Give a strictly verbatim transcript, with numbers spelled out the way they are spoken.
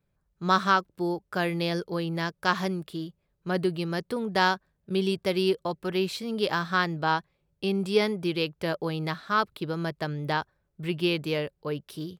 ꯃꯍꯥꯛꯄꯨ ꯀꯔꯅꯦꯜ ꯑꯣꯏꯅ ꯀꯥꯍꯟꯈꯤ, ꯃꯗꯨꯒꯤ ꯃꯇꯨꯡꯗ ꯃꯤꯂꯤꯇꯔꯤ ꯑꯣꯄꯔꯦꯁꯟꯒꯤ ꯑꯍꯥꯟꯕ ꯏꯟꯗꯤꯌꯟ ꯗꯤꯔꯦꯛꯇꯔ ꯑꯣꯏꯅ ꯍꯥꯞꯈꯤꯕ ꯃꯇꯝꯗ ꯕ꯭ꯔꯤꯒꯦꯗꯤꯌꯔ ꯑꯣꯏꯈꯤ꯫